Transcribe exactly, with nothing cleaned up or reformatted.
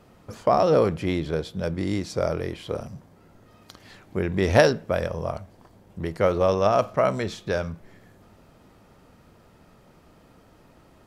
Follow Jesus, Nabi Isa alayhi salam, will be helped by Allah, because Allah promised them